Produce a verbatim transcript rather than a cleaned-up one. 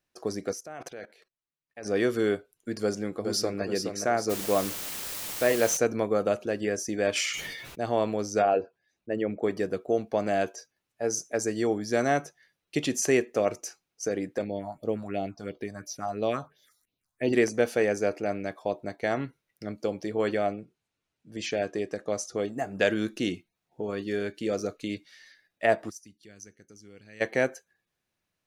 A Star Trek, ez a jövő, üdvözlünk a huszonnegyedik században, fejleszted magadat, legyél szíves, ne halmozzál, ne nyomkodjad a kompanelt, ez, ez egy jó üzenet, kicsit széttart szerintem a Romulán történetszállal, egyrészt befejezetlennek hat nekem, nem tudom ti hogyan viseltétek azt, hogy nem derül ki, hogy ki az, aki elpusztítja ezeket az őrhelyeket.